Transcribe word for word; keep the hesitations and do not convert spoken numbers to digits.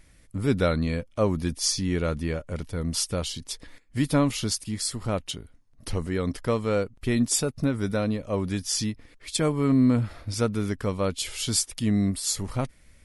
Wydanie audycji Radia R T M Staszic. Witam wszystkich słuchaczy. To wyjątkowe pięćsetne wydanie audycji chciałbym zadedykować wszystkim słuchaczom